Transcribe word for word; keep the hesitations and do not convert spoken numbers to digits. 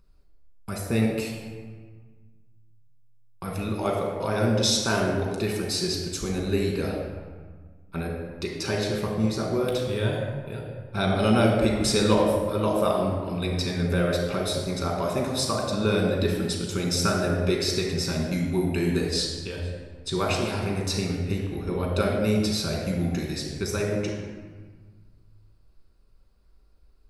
I think I've, I've, I understand what the difference is between a leader and a dictator, if I can use that word. Yeah, yeah. Um, and I know people see a lot of a lot of that on, on LinkedIn and various posts and things like that, but I think I've started to learn the difference between standing there with a big stick and saying, you will do this, yes, to actually having a team of people who I don't need to say, you will do this, because they will do.